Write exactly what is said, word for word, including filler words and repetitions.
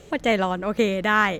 ว่าใจร้อนโอเคได้